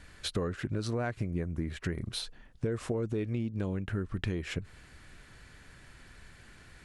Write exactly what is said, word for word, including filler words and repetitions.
Distortion is lacking in these dreams, therefore they need no interpretation.